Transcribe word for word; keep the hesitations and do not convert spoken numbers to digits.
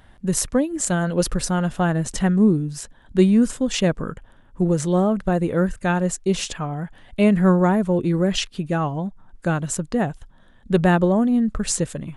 The spring sun was personified as Tammuz, the youthful shepherd, who was loved by the earth goddess Ishtar and her rival Eresh-Kigal, goddess of death, the Babylonian Persephone.